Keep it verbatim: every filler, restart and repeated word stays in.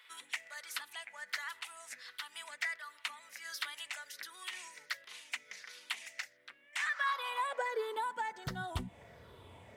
But it's not like waterproof. I mean, what I don't confuse when it comes to you. Nobody, nobody, nobody know.